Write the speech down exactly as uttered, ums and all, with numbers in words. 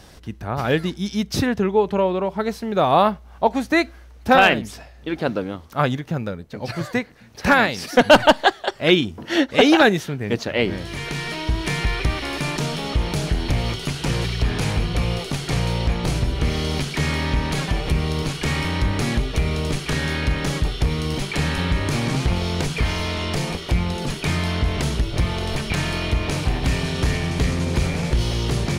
기타 알디 이이칠 들고 돌아오도록 하겠습니다. 어쿠스틱 타임스. 이렇게 한다며? 아 이렇게 한다 그랬죠. 어쿠스틱 타임스. A A만 있으면 되니까. 그렇죠. A. 네.